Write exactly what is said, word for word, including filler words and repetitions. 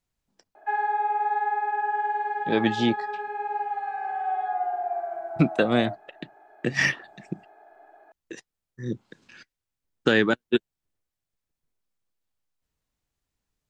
يبقى بلجيكا. تمام. طيب أنا